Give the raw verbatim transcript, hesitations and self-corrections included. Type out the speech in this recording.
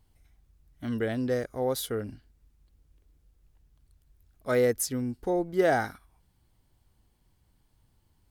mbrɛndɛ ɔwɔ sor no. Ɔyɛ tsirmpɔw bi a